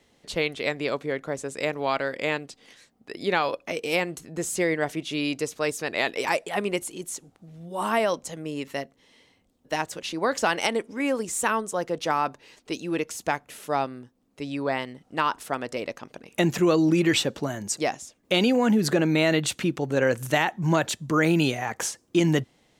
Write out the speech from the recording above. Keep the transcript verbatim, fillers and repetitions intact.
change and the opioid crisis and water and, you know, and the Syrian refugee displacement. And I, I mean, it's it's wild to me that that's what she works on. And it really sounds like a job that you would expect from the U N, not from a data company. And through a leadership lens. Yes. Anyone who's going to manage people that are that much brainiacs in the